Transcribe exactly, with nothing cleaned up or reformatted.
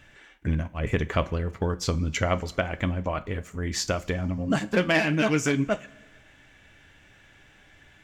You know, I hit a couple airports on the travels back, and I bought every stuffed animal, the man that was in